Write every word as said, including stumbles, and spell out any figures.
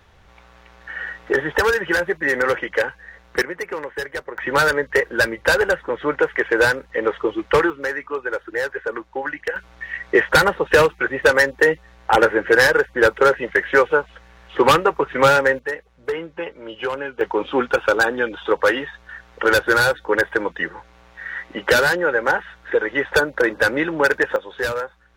El sistema de vigilancia epidemiológica permite conocer que aproximadamente la mitad de las consultas que se dan en los consultorios médicos de las unidades de salud pública están asociados precisamente a las enfermedades respiratorias infecciosas, sumando aproximadamente veinte millones de consultas al año en nuestro país relacionadas con este motivo. Y cada año además se registran treinta mil muertes asociadas